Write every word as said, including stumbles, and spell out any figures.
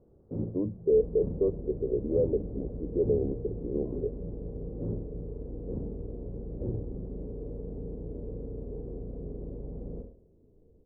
multitud de efectos que se derivan del principio de incertidumbre.